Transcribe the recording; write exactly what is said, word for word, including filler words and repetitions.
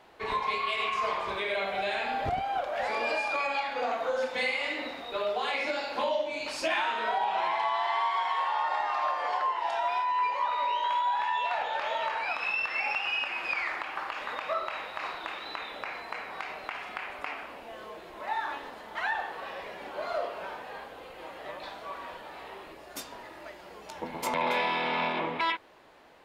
Didn't take any trumps, so give it up for them. So let's start off with our first band, the Liza Colby Sound Choir.